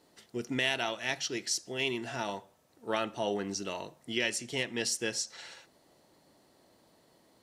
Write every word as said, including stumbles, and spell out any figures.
with Maddow actually explaining how Ron Paul wins it all. You guys, you can't miss this.